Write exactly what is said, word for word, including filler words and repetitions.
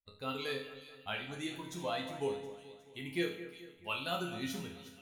സർക്കാരിലെ അഴിമതിയെക്കുറിച്ച് വായിക്കുമ്പോൾ എനിക്ക് വല്ലാതെ ദേഷ്യം വരുന്നു.